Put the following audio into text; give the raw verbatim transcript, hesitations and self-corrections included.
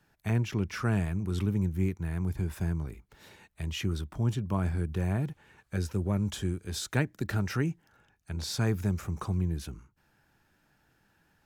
Angela Tran was living in Vietnam with her family, and she was appointed by her dad as the one to escape the country and save them from communism.